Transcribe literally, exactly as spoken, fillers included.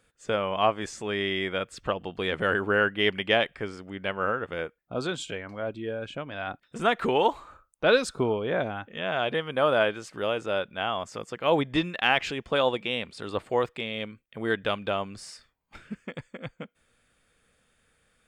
So obviously that's probably a very rare game to get because we've never heard of it. That was interesting. I'm glad you uh, showed me that. Isn't that cool? That is cool, yeah. Yeah, I didn't even know that. I just realized that now. So it's like, oh, we didn't actually play all the games. There's a fourth game, and we were dum-dums.